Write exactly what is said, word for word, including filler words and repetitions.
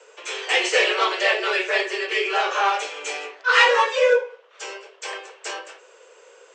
And you say your mom and dad know your friends in a big love heart. I love you.